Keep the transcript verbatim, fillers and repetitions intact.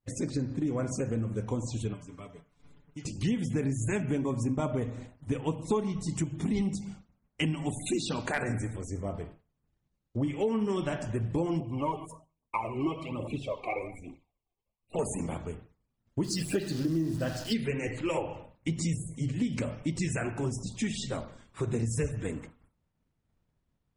Section three seventeen of the Constitution of Zimbabwe. It gives the Reserve Bank of Zimbabwe the authority to print an official currency for Zimbabwe. We all know that the bond notes are not an official currency for Zimbabwe, which effectively means that even at law, it is illegal, it is unconstitutional for the Reserve Bank